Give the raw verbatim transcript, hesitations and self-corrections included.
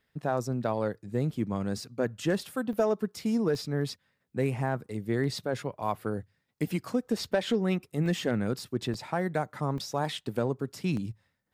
one thousand dollars thank you bonus, but just for Developer Tea listeners, they have a very special offer. If you click the special link in the show notes, which is hired dot com slash developer tea,